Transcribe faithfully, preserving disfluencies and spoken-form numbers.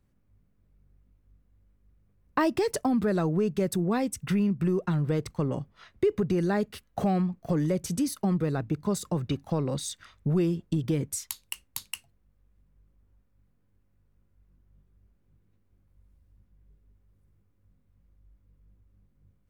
I get umbrella wey get white, green, blue and red color. People dey like come collect this umbrella because of the colors wey e get.